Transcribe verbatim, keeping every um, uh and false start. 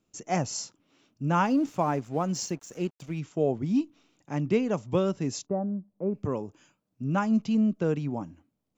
S nine five one six eight three four V, and date of birth is ten April nineteen thirty-one.